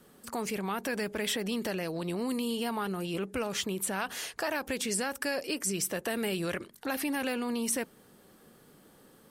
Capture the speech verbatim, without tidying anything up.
confirmată de președintele Uniunii, Emanuil Ploșnița, care a precizat că există temeiuri. La finele lunii se